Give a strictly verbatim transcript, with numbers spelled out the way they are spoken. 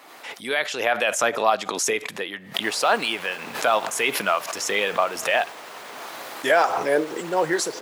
You actually have that psychological safety that your your son even felt safe enough to say it about his dad. Yeah, and you know, here's the